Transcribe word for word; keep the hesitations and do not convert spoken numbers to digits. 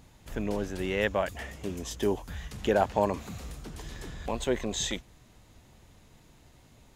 The noise of the airboat, you can still get up on them. Once we can see